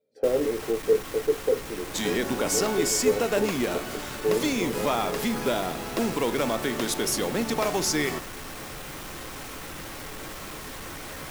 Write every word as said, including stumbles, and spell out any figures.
De educação e cidadania. Viva a Vida! Um programa feito especialmente para você.